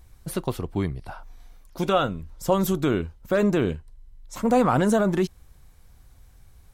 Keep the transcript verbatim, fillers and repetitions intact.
했을 것으로 보입니다. 구단, 선수들, 팬들 상당히 많은 사람들이